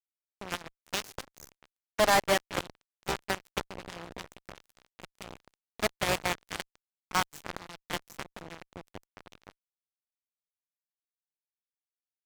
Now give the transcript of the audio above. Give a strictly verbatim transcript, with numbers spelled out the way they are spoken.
But I definitely do think that we can do if they have options.